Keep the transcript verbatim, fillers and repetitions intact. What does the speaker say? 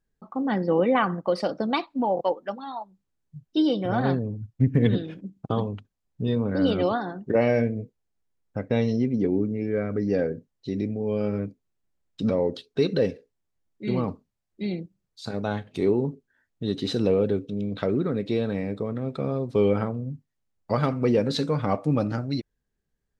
Có mà dối lòng, cậu sợ tôi mách bồ cậu đúng không? Chứ gì nữa hả? Không. Ừ. Không, nhưng Cái gì mà nữa hả? ra thật ra như ví dụ như à, bây giờ chị đi mua đồ trực tiếp đi, Ừ. đúng không? Ừ. Sao ta, kiểu bây giờ chị sẽ lựa được thử đồ này kia nè, coi nó có vừa không. Ủa không, bây giờ nó sẽ có hợp với mình không, ví dụ